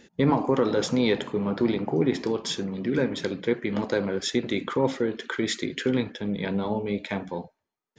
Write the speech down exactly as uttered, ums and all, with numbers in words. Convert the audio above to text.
Ema korraldas nii, et kui ma tulin koolist, ootasid mind ülemisel trepimademel Cindy Crawford, Christy Turlington ja Naomi Campbell.